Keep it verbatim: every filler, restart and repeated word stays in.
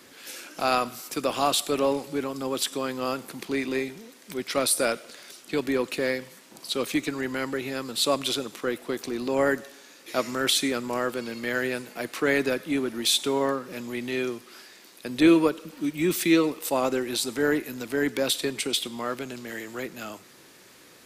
um, to the hospital. We don't know what's going on completely. We trust that he'll be okay. So if you can remember him. And so I'm just going to pray quickly. Lord, have mercy on Marvin and Marion. I pray that you would restore and renew and do what you feel, Father, is the very in the very best interest of Marvin and Marion right now.